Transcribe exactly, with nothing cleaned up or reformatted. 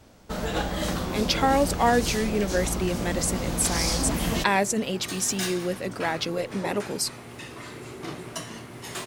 And Charles R. Drew University of Medicine and Science as an H B C U with a graduate medical school.